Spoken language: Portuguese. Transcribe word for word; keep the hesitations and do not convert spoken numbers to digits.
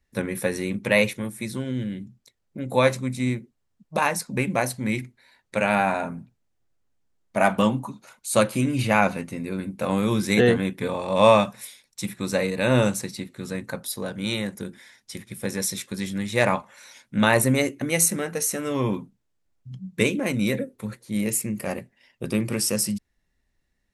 Também fazia empréstimo. Eu fiz um, um código de básico, bem básico mesmo, para para banco, só que em Java, entendeu? Então eu usei Sei. também P O O, tive que usar herança, tive que usar encapsulamento, tive que fazer essas coisas no geral. Mas a minha, a minha semana tá sendo bem maneira, porque assim, cara, eu tô em processo